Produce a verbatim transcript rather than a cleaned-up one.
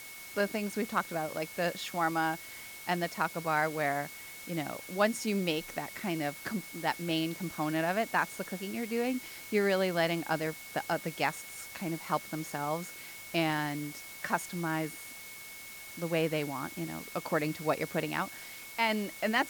the things we've talked about, like the shawarma and the taco bar, where, you know, once you make that kind of com- that main component of it, that's the cooking you're doing. You're really letting other the, uh, the guests kind of help themselves and customize the way they want, you know, according to what you're putting out. And and that's